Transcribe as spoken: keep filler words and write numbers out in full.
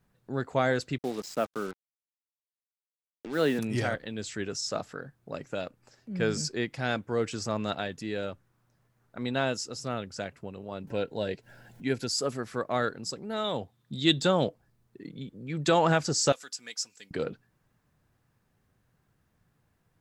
requires people to suffer, really an entire yeah. industry to suffer like that, because mm-hmm. it kind of broaches on the idea. I mean, that's that's not an exact one to one, but like you have to suffer for art, and it's like, no, you don't. You don't have to suffer to make something good.